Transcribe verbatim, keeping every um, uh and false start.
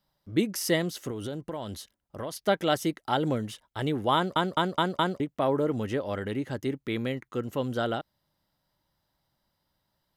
Big Sam's frozen prawns, रोस्ता classic almonds आनी one आन powder म्हजे ऑर्डरी खातीर पेमेंट कन्फर्म जाला ?